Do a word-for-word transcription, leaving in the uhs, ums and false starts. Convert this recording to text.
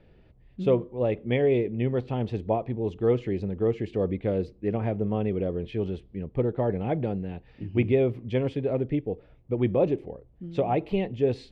So like Mary numerous times has bought people's groceries in the grocery store because they don't have the money, whatever, and she'll just, you know, put her card in. I've done that. Mm-hmm. We give generously to other people, but we budget for it. Mm-hmm. So I can't just